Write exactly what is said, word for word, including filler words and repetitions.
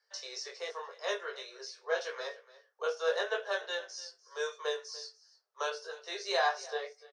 who came from Andrades' regiment was the independence movement's most enthusiastic